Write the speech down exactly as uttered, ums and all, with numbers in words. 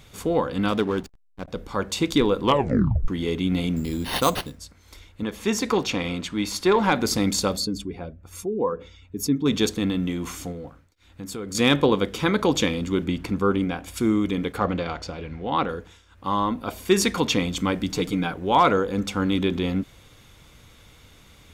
before. In other words, at the particulate level, creating a new substance. In a physical change, we still have the same substance we had before. It's simply just in a new form. And so, example of a chemical change would be converting that food into carbon dioxide and water. Um, a physical change might be taking that water and turning it in